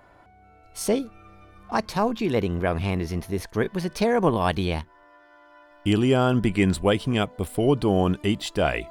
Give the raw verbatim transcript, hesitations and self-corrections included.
See? I told you letting wrong-handers into this group was a terrible idea. Ilyan begins waking up before dawn each day